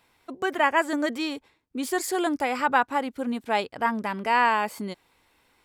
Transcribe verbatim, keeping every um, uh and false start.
जोबोद रागा जोङो दि बिसोर सोलोंथाय हाबाफारिफोरनिफ्राय रां दानगासिनो!